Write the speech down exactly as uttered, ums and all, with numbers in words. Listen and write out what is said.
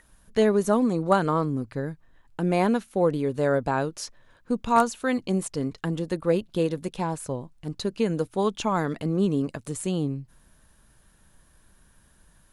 There was only one onlooker, a man of forty or thereabouts, who paused for an instant under the great gate of the castle and took in the full charm and meaning of the scene.